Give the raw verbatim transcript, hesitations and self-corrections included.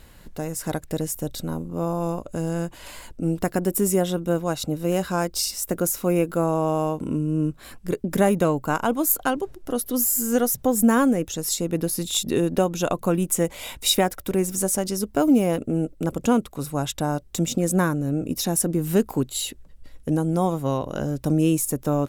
To jest charakterystyczna, bo y, taka decyzja, żeby właśnie wyjechać z tego swojego y, grajdołka, albo, z, albo po prostu z rozpoznanej przez siebie dosyć y, dobrze okolicy w świat, który jest w zasadzie zupełnie, y, na początku zwłaszcza, czymś nieznanym i trzeba sobie wykuć na nowo to miejsce, to,